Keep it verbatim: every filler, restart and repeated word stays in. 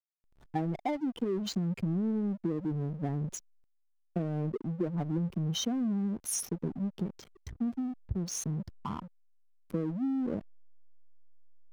an education community building event, and we'll have a link in the show notes so that you get twenty percent off for you